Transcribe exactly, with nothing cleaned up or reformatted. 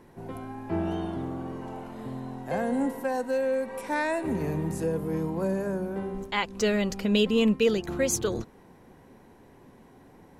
And feather canyons everywhere. Actor and comedian Billy Crystal